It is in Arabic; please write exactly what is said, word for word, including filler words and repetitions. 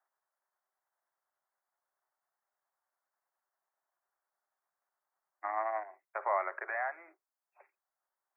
اه اتفقوا على كده يعني.